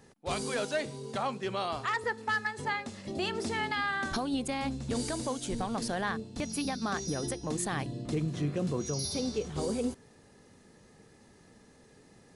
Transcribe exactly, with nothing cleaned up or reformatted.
環顧油劑搞唔掂啊！啱十八蚊箱，點算啊？好易啫，用金寶廚房落水啦，一支一抹，油漬冇晒。認住金寶鐘，清潔好輕。